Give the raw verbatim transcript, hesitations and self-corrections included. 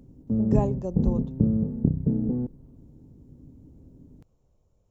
галь гадот